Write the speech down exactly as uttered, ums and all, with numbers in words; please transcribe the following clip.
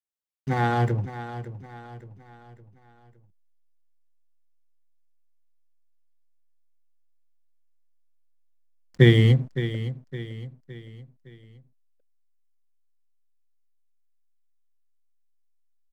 Claro, claro, claro, claro, claro. Sí, sí, sí, sí, sí.